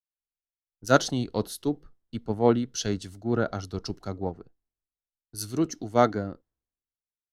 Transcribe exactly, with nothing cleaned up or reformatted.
Zacznij od stóp i powoli przejdź w górę aż do czubka głowy. Zwróć uwagę